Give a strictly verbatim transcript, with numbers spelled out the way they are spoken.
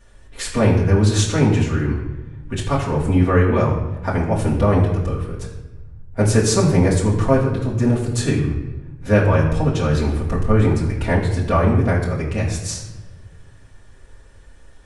explained that there was a stranger's room, which Pateroff knew very well, having often dined at the Beaufort, and said something as to a private little dinner for two, thereby apologizing for proposing to the Count to dine without other guests.